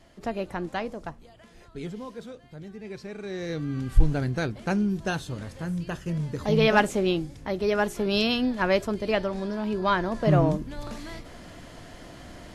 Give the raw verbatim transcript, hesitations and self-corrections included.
O sea, que cantar y tocar. Pero yo supongo que eso también tiene que ser eh, fundamental. Tantas horas, tanta gente junta. Hay que llevarse bien, hay que llevarse bien. A ver, tontería, todo el mundo no es igual, ¿no? Pero... Mm.